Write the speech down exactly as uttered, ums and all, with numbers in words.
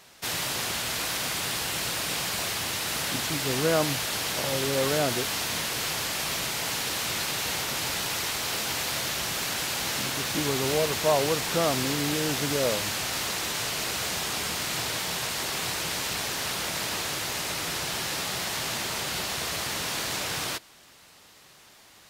You see the rim all the way around it. You can see where the waterfall would have come many years ago.